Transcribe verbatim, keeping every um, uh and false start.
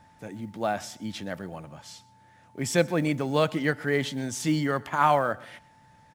that you bless each and every one of us. We simply need to look at your creation and see your power